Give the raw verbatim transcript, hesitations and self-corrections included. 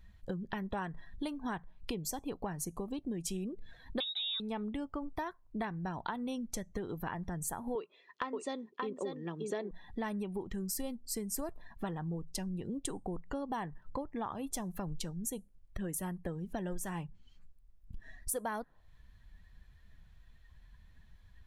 ứng an toàn, linh hoạt, kiểm soát hiệu quả dịch covid mười chín, nhằm đưa công tác đảm bảo an ninh, trật tự và an toàn xã hội, an dân, yên ổn lòng dân là nhiệm vụ thường xuyên, xuyên suốt và là một trong những trụ cột cơ bản, cốt lõi trong phòng chống dịch thời gian tới và lâu dài. Dự báo